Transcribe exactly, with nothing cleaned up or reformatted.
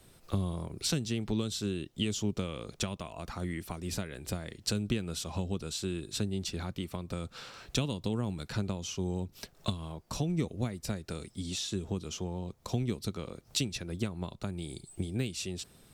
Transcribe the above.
呃，圣经不论是耶稣的教导啊，他与法利赛人在争辩的时候，或者是圣经其他地方的教导，都让我们看到说，呃，空有外在的仪式，或者说空有这个敬虔的样貌，但你你内心